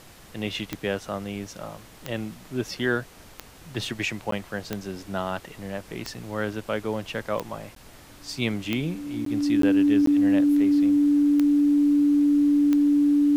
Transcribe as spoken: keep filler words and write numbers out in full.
an H T T P S on these, um, and this here distribution point, for instance, is not internet facing, whereas if I go and check out my C M G, you can see that it is internet facing.